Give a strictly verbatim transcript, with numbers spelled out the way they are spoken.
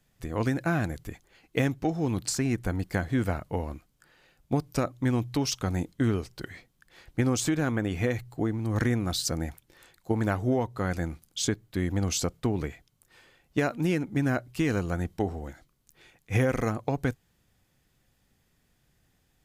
Olin ääneti. En puhunut siitä, mikä hyvä on. Mutta minun tuskani yltyi. Minun sydämeni hehkui minun rinnassani. Kun minä huokailin, syttyi minussa tuli. Ja niin minä kielelläni puhuin. Herra, opet